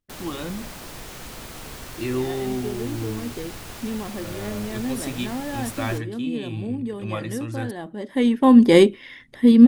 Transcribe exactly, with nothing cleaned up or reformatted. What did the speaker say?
Quên. Eu... Chị. Nhưng mà thời gian uh, nghe mấy bạn nói đó, ví dụ giống như là muốn vô nhà nước đó là phải thi phải không chị? Thi